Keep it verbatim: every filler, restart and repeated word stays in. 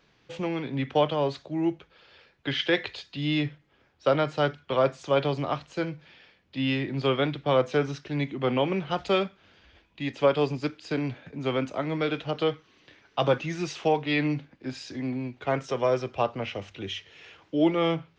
Hoffnungen in die Porterhouse Group gesteckt, die seinerzeit bereits zweitausendachtzehn die insolvente Paracelsus-Klinik übernommen hatte, die zweitausendsiebzehn Insolvenz angemeldet hatte. Aber dieses Vorgehen ist in keinster Weise partnerschaftlich. Ohne